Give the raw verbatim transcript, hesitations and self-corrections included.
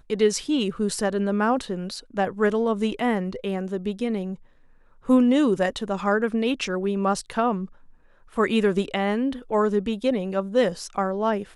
It is he who said in the mountains that riddle of the end and the beginning, who knew that to the heart of nature we must come, for either the end or the beginning of this our life.